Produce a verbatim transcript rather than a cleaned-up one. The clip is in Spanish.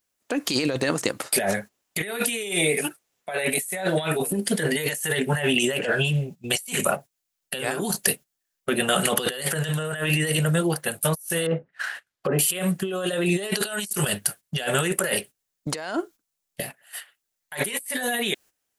Tranquilo, tenemos tiempo. Claro. Creo que para que sea como algo justo tendría que hacer alguna habilidad que a mí me sirva, que me guste. Porque no, no podría desprenderme de una habilidad que no me guste. Entonces, por ejemplo, la habilidad de tocar un instrumento. Ya, me voy por ahí. ¿Ya? Ya. ¿A quién se la daría?